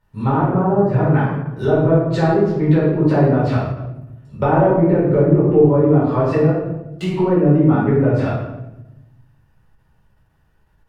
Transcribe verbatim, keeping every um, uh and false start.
मार्मारा झरना लगभग चालीस मिटर उचाइमा छ। बाह्र मिटर गहिरो पोखरीमा खसेर टिकोय नदीमा मिल्दछ।